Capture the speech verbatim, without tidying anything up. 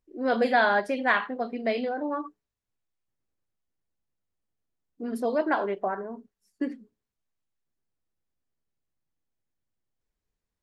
Nhưng mà bây giờ trên rạp không còn phim đấy nữa đúng không? Nhưng một số web lậu thì còn không?